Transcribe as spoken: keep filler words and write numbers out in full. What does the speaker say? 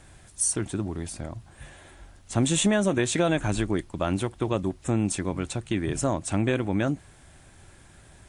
있을지도 모르겠어요. 잠시 쉬면서 내 시간을 가지고 있고 만족도가 높은 직업을 찾기 위해서 장비를 보면